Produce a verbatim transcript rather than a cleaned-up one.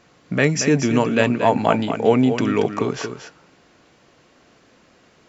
banks here do not lend out money only to locals